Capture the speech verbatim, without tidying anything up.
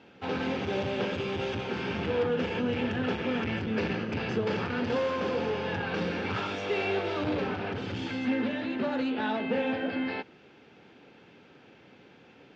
So I know that I'm still alive. To anybody out there